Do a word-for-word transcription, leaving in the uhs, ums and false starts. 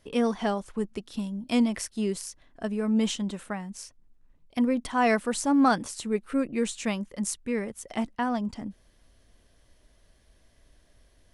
ill health with the king in excuse of your mission to France, and retire for some months to recruit your strength and spirits at Allington.